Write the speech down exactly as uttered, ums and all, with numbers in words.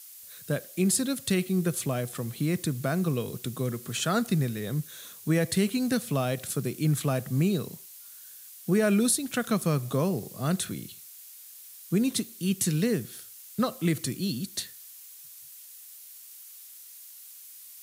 that instead of taking the flight from here to Bangalore to go to Prashanthi Nilayam, we are taking the flight for the in-flight meal. We are losing track of our goal, aren't we? We need to eat to live, not live to eat.